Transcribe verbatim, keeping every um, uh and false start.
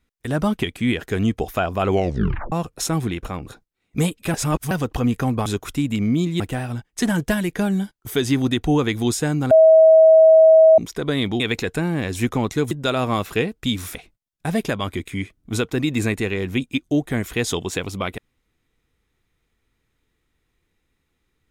La banque Q est reconnue pour faire valoir vos avoirs sans vous les prendre. Mais quand ça va votre premier compte va vous coûter des milliers de bancaires, tu sais, dans le temps à l'école, là, vous faisiez vos dépôts avec vos scènes dans la... C'était bien beau. Avec le temps, à ce vieux compte-là, vous huit dollars en frais, puis il vous fait. Avec la banque Q, vous obtenez des intérêts élevés et aucun frais sur vos services bancaires.